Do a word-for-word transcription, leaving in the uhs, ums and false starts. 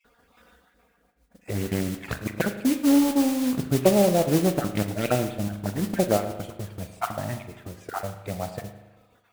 אה, החליטה כאילו, החליטה להרגיז אותם, כי אמרה להם שהם נחמדים כזה, אז היא פשוט נכנסה בהם, שהיא נכנסה, כי אמרה שהם